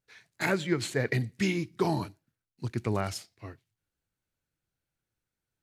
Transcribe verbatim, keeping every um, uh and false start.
as you have said, and be gone. Look at the last part.